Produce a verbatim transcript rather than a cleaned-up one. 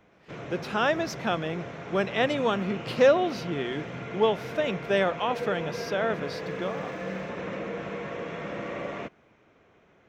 The time is coming when anyone who kills you will think they are offering a service to God.